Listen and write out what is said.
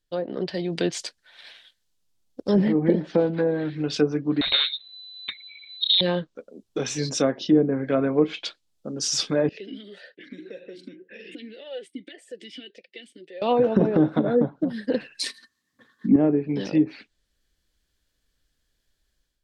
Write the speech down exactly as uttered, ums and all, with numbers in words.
Leuten unterjubelst. Das ist Und, auf jeden Fall eine, eine sehr, sehr gute Idee, ja. dass sie uns sagt, hier, der mir gerade rutscht. Dann ist es mir echt. Genau. Oh, ist die beste, die ich heute gegessen habe. Oh, ja, ja, ja. Ja, definitiv. Ja.